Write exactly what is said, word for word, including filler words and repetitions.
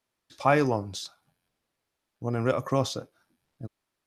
pylons running right across it.